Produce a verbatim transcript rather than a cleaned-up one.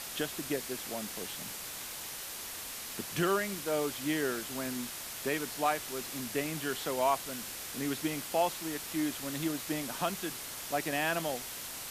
just to get this one person. But during those years when David's life was in danger so often, when he was being falsely accused, when he was being hunted like an animal,